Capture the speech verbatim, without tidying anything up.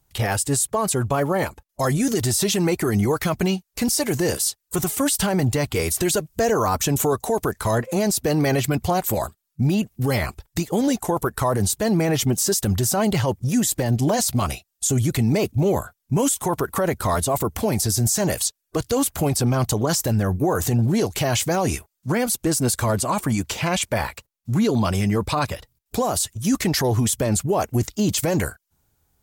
Cast is sponsored by Ramp. Are you the decision maker in your company? Consider this. For the first time in decades, there's a better option for a corporate card and spend management platform. Meet Ramp, the only corporate card and spend management system designed to help you spend less money so you can make more. Most corporate credit cards offer points as incentives, but those points amount to less than their worth in real cash value. Ramp's business cards offer you cash back, real money in your pocket. Plus, you control who spends what with each vendor.